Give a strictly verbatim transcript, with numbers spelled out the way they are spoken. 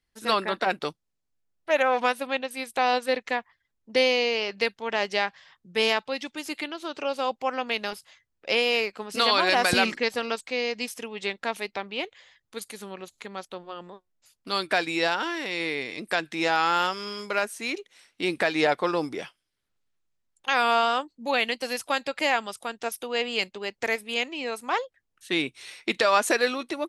No, no cerca, tanto. pero más o menos sí estaba cerca de, de por allá. Vea, pues yo pensé que nosotros, o por lo menos, eh, ¿cómo se No, llama? en, la- Brasil, que son los que distribuyen café también, pues que somos los que más tomamos. no, en calidad, eh, en cantidad mm, Brasil y en calidad Colombia. Ah, bueno, entonces, ¿cuánto quedamos? ¿Cuántas tuve bien? ¿Tuve tres bien y dos mal? Sí. Y te voy a hacer el último